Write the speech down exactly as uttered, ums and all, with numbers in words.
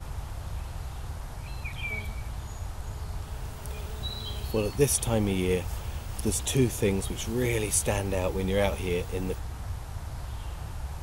Well, at this time of year, there's two things which really stand out when you're out here in the